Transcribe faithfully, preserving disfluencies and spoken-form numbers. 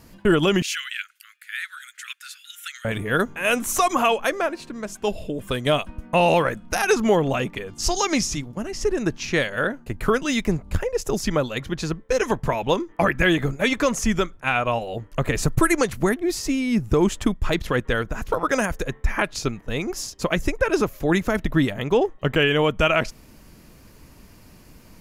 Here, let me show you. Okay, we're gonna drop this whole thing right here. And somehow I managed to mess the whole thing up. All right, that is more like it. So let me see, when I sit in the chair, okay, currently you can kind of still see my legs, which is a bit of a problem. All right, there you go. Now you can't see them at all. Okay, so pretty much where you see those two pipes right there, that's where we're gonna have to attach some things. So I think that is a forty-five degree angle. Okay, you know what? That actually...